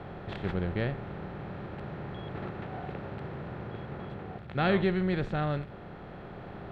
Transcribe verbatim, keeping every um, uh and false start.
Stupid, okay? Now you're giving me the silent